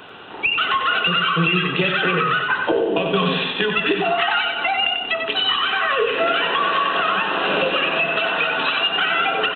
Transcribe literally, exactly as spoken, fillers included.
Please get rid of those stupid...